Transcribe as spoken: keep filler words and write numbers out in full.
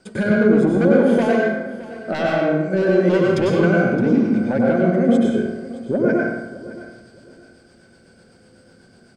Pepper was a little fight, um, and it did not bleed like Donald Trump's did. Why?